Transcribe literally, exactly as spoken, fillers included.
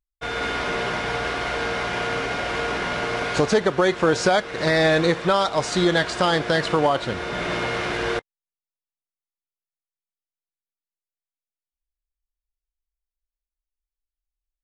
So I'll take a break for a sec, and if not, I'll see you next time. Thanks for watching.